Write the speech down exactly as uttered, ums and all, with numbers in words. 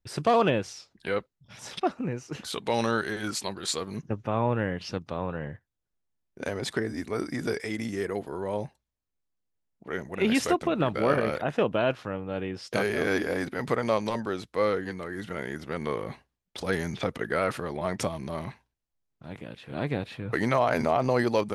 Sabonis. Yep. Sabonis. Saboner is number seven. Saboner. Saboner. Damn, it's crazy. He's at eighty-eight overall. Wouldn't, wouldn't He's still expect him to putting be up work. that. I feel bad for him that he's Yeah, stuck yeah, up. yeah. He's been putting out numbers, but you know, he's been he's been the playing type of guy for a long time now. I got you. I got you. But you know, I know I know you love